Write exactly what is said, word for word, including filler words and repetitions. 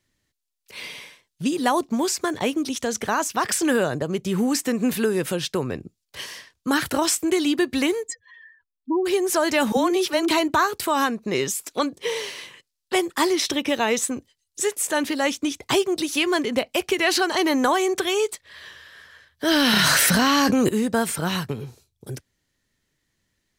Wie laut muss man eigentlich das Gras wachsen hören, damit die hustenden Flöhe verstummen? Macht rostende Liebe blind? Wohin soll der Honig, wenn kein Bart vorhanden ist? Und wenn alle Stricke reißen, sitzt dann vielleicht nicht eigentlich jemand in der Ecke, der schon einen neuen dreht? Ach, Fragen über Fragen.